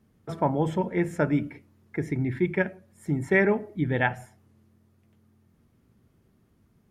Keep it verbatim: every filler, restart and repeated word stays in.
más famoso es Sadiq, que significa "sincero y veraz".